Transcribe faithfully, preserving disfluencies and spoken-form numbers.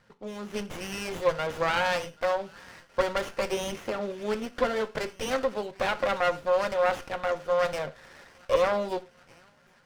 com os indígenas lá, então foi uma experiência única. Eu pretendo voltar para a Amazônia, eu acho que a Amazônia é um lugar